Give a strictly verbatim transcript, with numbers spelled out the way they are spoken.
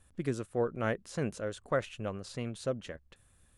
because a fortnight since I was questioned on the same subject.